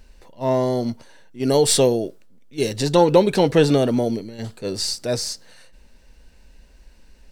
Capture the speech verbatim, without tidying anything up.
Um, you know, so yeah, just don't don't become a prisoner of the moment, man, because that's